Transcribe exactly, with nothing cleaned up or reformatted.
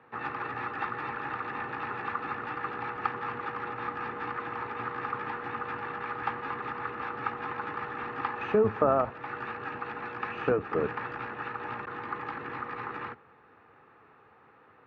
So far, so good.